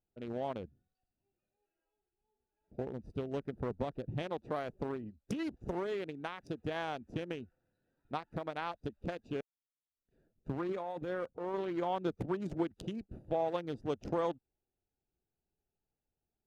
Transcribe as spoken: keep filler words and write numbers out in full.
And he wanted. Portland still looking for a bucket. Hen will try a three. Deep three, and he knocks it down. Timme not coming out to catch it. Three all there early on. The threes would keep falling as Latrell